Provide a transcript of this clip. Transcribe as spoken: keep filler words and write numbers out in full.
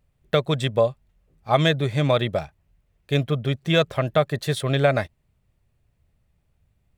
ବାଟକୁ ଯିବ, ଆମେ ଦୁହେଁ ମରିବା, କିନ୍ତୁ ଦ୍ୱିତୀୟ ଥଣ୍ଟ କିଛି ଶୁଣିଲା ନାହିଁ ।